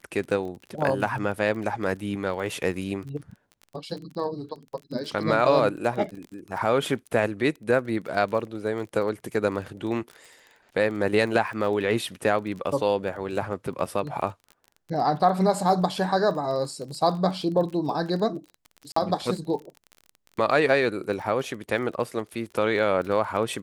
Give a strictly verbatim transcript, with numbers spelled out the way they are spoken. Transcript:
كده، وبتبقى اه اللحمة فاهم لحمة قديمة وعيش قديم. بالظبط. عشان كده هو اللي تحفة، العيش كده اما اه مبلل. اللحم الحواوشي بتاع البيت ده بيبقى برضو زي ما انت قلت كده مخدوم، فاهم، مليان لحمة، والعيش بتاعه بيبقى طب صابح واللحمة بتبقى صابحة. يعني انت عارف ان انا ساعات بحشي حاجة، بس بس ساعات بحشي برضو معاه جبن، وساعات بحشي بتحط سجق. ما اي اي الحواوشي بيتعمل اصلا في طريقة اللي هو حواوشي